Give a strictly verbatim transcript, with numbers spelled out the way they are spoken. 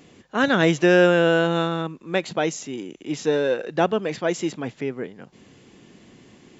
Ah, no, it's the McSpicy. It's a double McSpicy is my favorite, you know.